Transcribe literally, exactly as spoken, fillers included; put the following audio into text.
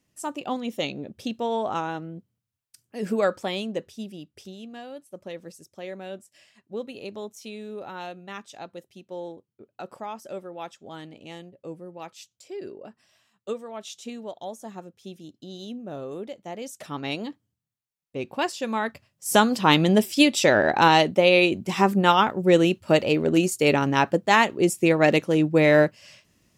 It's not the only thing. People um, who are playing the PvP modes, the player versus player modes, will be able to uh, match up with people across Overwatch one and Overwatch two. Overwatch two will also have a PvE mode that is coming, big question mark, sometime in the future. Uh, they have not really put a release date on that, but that is theoretically where